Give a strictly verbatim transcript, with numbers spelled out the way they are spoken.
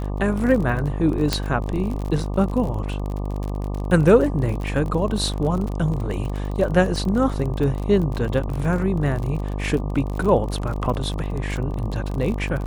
every man who is happy is a god. And though in nature God is one only, yet there is nothing to hinder that very many should be gods by participation in that nature.